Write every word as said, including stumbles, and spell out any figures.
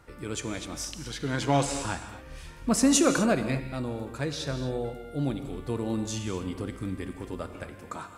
よろしくお願いします。よろしくお願いします。はい。まあ、先週はかなりね、あの会社の主にこうドローン事業に取り組んでいることだったりとか、